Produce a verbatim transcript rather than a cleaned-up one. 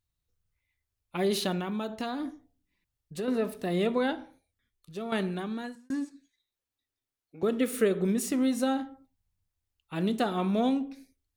Aisha Namata, Joseph Tayebwa, Joan Namazi, Godfrey Gumisiriza, Anita Among,